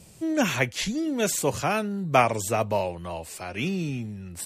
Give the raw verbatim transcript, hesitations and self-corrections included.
حکیم سخن بر زبان آفرین